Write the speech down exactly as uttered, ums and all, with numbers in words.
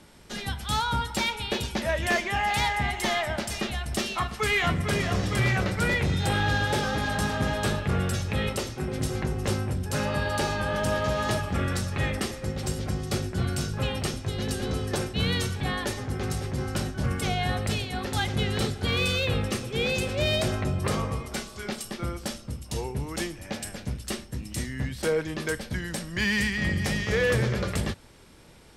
Next to me, yeah.